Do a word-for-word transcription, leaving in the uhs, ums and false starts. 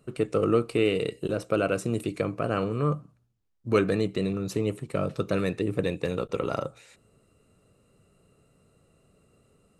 porque todo lo que las palabras significan para uno vuelven y tienen un significado totalmente diferente en el otro lado.